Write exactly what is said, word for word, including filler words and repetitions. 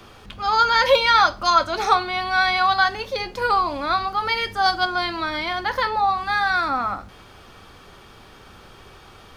แล้วเวลาที่อยากกอดจะทำยังไงเวลาที่คิดถึงอ่ะมันก็ไม่ได้เจอกันเลยไหมอ่ะได้แค่มองหน้า